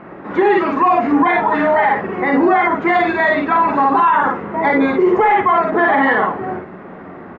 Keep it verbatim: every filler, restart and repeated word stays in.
Jesus loves you right where you're at. And whoever tells you that he don't is a liar, and you're straight from the pit of hell.